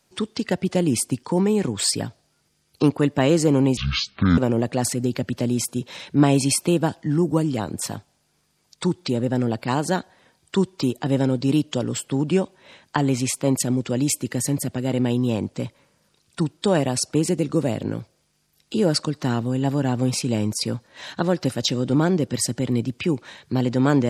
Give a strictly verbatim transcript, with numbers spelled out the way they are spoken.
tutti capitalisti, come in Russia. In quel paese non esistevano la classe dei capitalisti, ma esisteva l'uguaglianza. Tutti avevano la casa, tutti avevano diritto allo studio, all'esistenza mutualistica senza pagare mai niente. Tutto era a spese del governo. Io ascoltavo e lavoravo in silenzio. A volte facevo domande per saperne di più, ma le domande